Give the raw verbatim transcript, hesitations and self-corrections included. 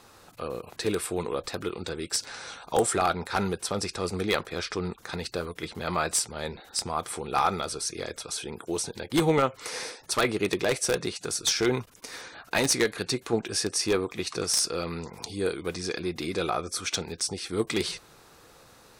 äh, Telefon oder Tablet unterwegs aufladen kann. Mit zwanzigtausend Milliampere-Stunden kann ich da wirklich mehrmals mein Smartphone laden, also ist eher etwas für den großen Energiehunger. Zwei Geräte gleichzeitig, das ist schön. Einziger Kritikpunkt ist jetzt hier wirklich, dass ähm, hier über diese L E D der Ladezustand jetzt nicht wirklich